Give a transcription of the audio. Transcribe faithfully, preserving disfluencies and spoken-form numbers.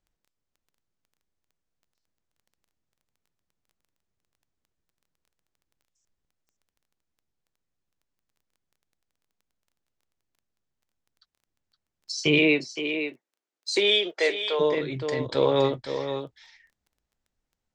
Sí, sí, sí, intento, intento, intento